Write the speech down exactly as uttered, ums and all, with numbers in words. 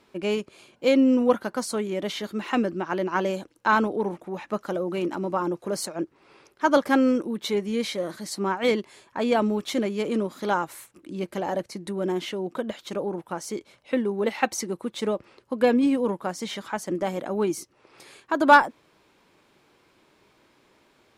in warka ka soo yeeray Sheekh Maxamed Macalin Cali aanu ururku waxba kala ogeyn amaba aanu kula socon. hadalkan uu jeediyay Sheekh Ismaaciil ayaa muujinaya inuu khilaaf iyo kala aragti duwanaansho uu ka dhex jiro ururkaasi xilli uu wali xabsiga ku jiro hogaamiyihii ururkaasi Sheekh Xasan Daahir Aweys. haddaba